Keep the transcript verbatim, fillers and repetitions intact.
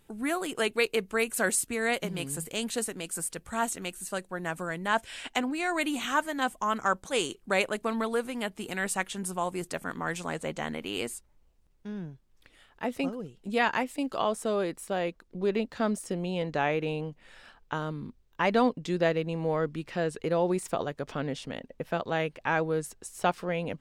really, like, it breaks our spirit. It mm-hmm. makes us anxious. It makes us depressed. It makes us feel like we're never enough. And we already have enough on our plate, right? Like when we're living at the intersections of all these different marginalized identities. Mm. I think, Chloe. yeah, I think also it's like when it comes to me and dieting, um, I don't do that anymore because it always felt like a punishment. It felt like I was suffering and